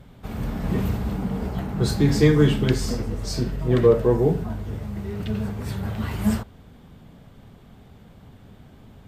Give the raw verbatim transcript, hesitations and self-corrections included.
Who speaks English, please sit nearby Prabhu.